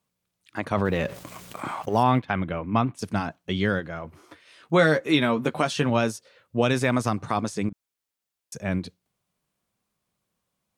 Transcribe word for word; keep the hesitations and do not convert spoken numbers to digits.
I covered it a long time ago, months, if not a year ago, where, you know, the question was, what is Amazon promising? And